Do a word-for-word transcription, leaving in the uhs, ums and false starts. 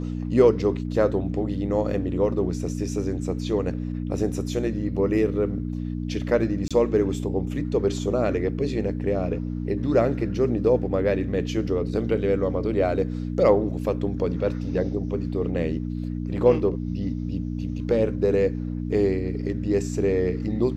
Io ho giochicchiato un pochino e mi ricordo questa stessa sensazione, la sensazione di voler cercare di risolvere questo conflitto personale che poi si viene a creare e dura anche giorni dopo magari il match. Io ho giocato sempre a livello amatoriale, però comunque ho fatto un po' di partite, anche un po' di tornei. Ricordo di, di, di, di perdere e, e di essere indotto